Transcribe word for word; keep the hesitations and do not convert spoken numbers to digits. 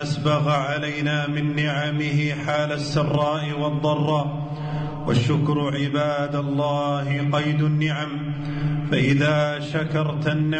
أسبغ علينا من نعمه حال السراء والضراء. والشكر عباد الله قيد النعم، فإذا شكرت النعم